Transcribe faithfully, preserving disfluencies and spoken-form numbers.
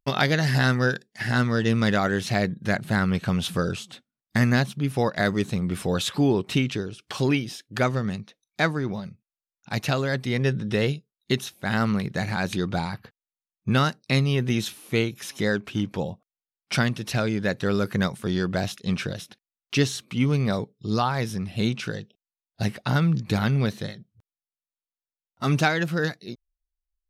Well, I gotta hammer, hammer it in my daughter's head that family comes first. And that's before everything, before school, teachers, police, government, everyone. I tell her at the end of the day, it's family that has your back. Not any of these fake, scared people trying to tell you that they're looking out for your best interest. Just spewing out lies and hatred. Like, I'm done with it. I'm tired of her